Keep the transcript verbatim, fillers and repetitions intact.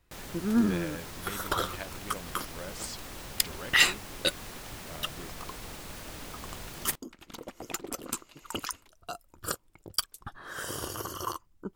that maybe we have to get on the press directly.